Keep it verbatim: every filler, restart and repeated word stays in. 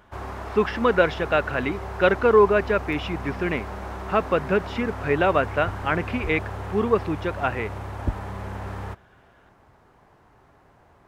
सूक्ष्मदर्शकाखाली कर्करोगाच्या पेशी दिसणे हा पद्धतशीर फैलावाचा आणखी एक पूर्वसूचक आहे.